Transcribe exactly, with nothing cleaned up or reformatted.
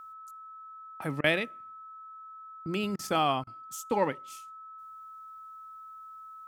I read it. It means uh, storage.